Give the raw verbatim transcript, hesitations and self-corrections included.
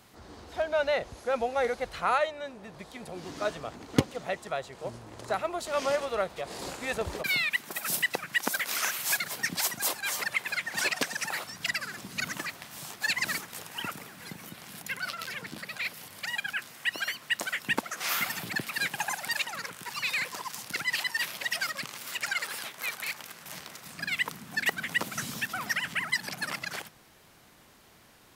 털면에 그냥 뭔가 이렇게 닿아 있는 느낌 정도까지만 이렇게 밟지 마시고. 자, 한 번씩 한번 해보도록 할게요. 위에서부터.